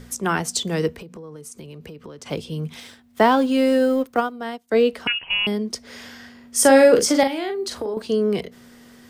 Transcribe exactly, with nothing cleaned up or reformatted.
It's nice to know that people are listening and people are taking value from my free content. So today I'm talking